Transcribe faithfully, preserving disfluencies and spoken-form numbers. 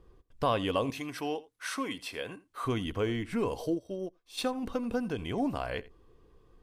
大野狼听说睡前喝一杯热乎乎、香喷喷的牛奶，